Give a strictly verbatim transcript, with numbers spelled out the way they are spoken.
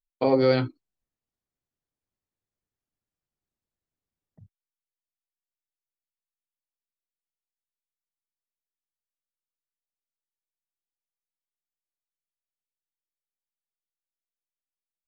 Oh, qué bueno.